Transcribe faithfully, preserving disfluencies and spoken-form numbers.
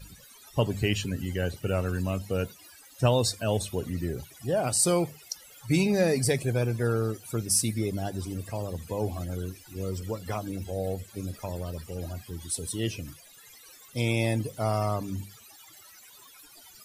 publication that you guys put out every month, but tell us else what you do. Yeah, so being the executive editor for the C B A magazine, the Colorado Bowhunter, was what got me involved in the Colorado Bowhunters Association. And um,